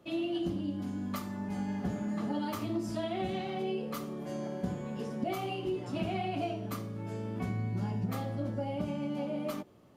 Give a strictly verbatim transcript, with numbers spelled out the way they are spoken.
All I can say is, baby, take my breath away.